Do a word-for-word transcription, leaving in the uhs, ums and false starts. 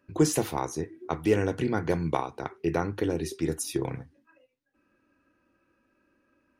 In questa fase avviene la prima gambata ed anche la respirazione.